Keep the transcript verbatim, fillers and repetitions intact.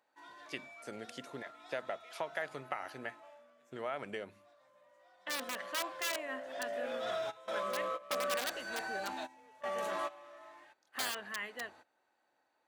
จิตสำนึกคิดคุณเนี่ยจะแบบเข้าใกล้คนป่าขึ้นไหมหรือว่าเหมือนเดิมอาจจะเข้าใกล้นะอาจจะเหมือนไม่ปกติไม่ติดมือถือเนาะอาจจะแบบห่างหายจาก